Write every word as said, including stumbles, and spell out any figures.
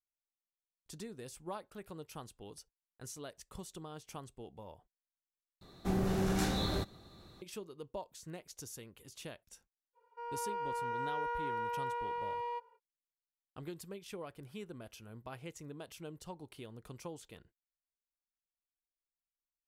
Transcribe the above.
To do this, right-click on the transport and select Customize Transport Bar. Make sure that the box next to Sync is checked. The Sync button will now appear in the transport bar. I'm going to make sure I can hear the metronome by hitting the metronome toggle key on the control skin.